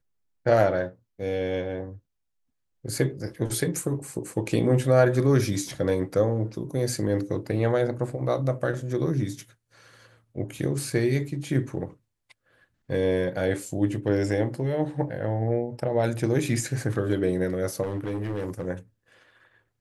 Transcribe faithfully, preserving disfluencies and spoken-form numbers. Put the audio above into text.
Cara, é, eu sempre, eu sempre fo- fo- foquei muito na área de logística, né? Então, todo o conhecimento que eu tenho é mais aprofundado da parte de logística. O que eu sei é que, tipo, é, a iFood, por exemplo, é um, é um trabalho de logística, se for ver bem, né? Não é só um empreendimento, né?